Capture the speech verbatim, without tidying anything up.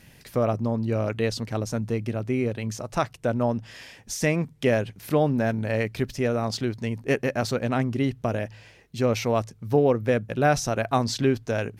för att någon gör det som kallas en degraderingsattack, där någon sänker från en eh, krypterad anslutning, eh, alltså en angripare gör så att vår webbläsare ansluter